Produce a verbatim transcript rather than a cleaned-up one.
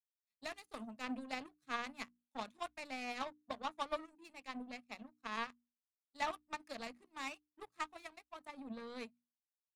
แล้วในส่วนของการดูแลลูกค้าเนี่ยขอโทษไปแล้วบอกว่า follow รุ่นพี่ในการดูแลแขกลูกค้าแล้วมันเกิดอะไรขึ้นไหมลูกค้าเขายังไม่พอใจอยู่เลย